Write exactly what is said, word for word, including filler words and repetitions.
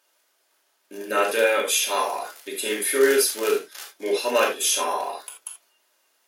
Nader Shah became furious with Muhammad Shah.